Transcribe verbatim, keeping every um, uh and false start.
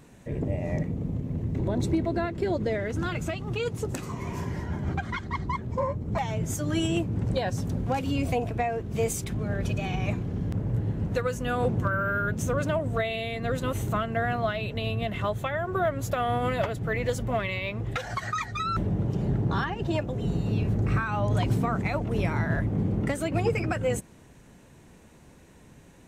Right there. A bunch of people got killed there. Isn't that exciting, kids? Okay, so Lee. Yes. What do you think about this tour today? There was no birds, there was no rain, there was no thunder and lightning and hellfire and brimstone. It was pretty disappointing. I can't believe how like far out we are. Because like when you think about this